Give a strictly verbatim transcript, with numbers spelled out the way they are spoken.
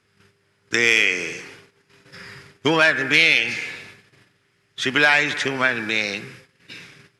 the human being, civilized human being,